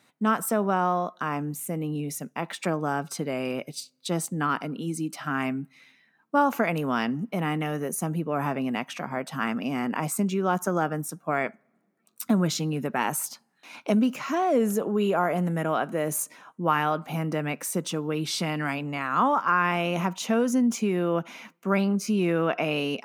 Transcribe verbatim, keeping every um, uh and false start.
not so well. I'm sending you some extra love today. It's just not an easy time, well, for anyone. And I know that some people are having an extra hard time. And I send you lots of love and support and wishing you the best. And because we are in the middle of this wild pandemic situation right now, I have chosen to bring to you a